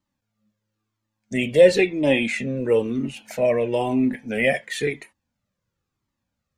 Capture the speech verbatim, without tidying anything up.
The designation runs for along the exit.